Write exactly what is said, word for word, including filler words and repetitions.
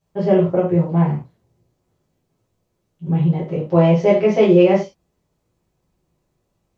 o sea, los propios humanos. Imagínate, puede ser que se llegue a